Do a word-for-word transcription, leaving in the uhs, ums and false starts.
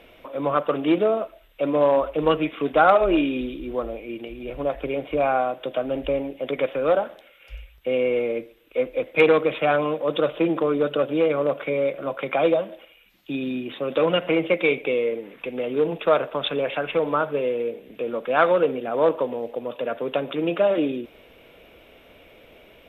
Hemos aprendido, hemos hemos disfrutado y, y bueno, y, y es una experiencia totalmente enriquecedora. Eh, espero que sean otros cinco y otros diez o los que los que caigan, y sobre todo una experiencia que, que, que me ayude mucho a responsabilizarse aún más de, de lo que hago, de mi labor como, como terapeuta en clínica y